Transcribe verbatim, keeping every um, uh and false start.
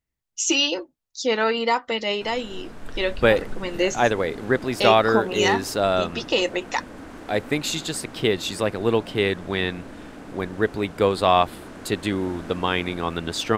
Sí, quiero ir a Pereira y quiero que me But recomiendes either way, Ripley's eh, daughter comida is um, típica y rica. I think she's just a kid. She's like a little kid when when Ripley goes off to do the mining on the Nostromo.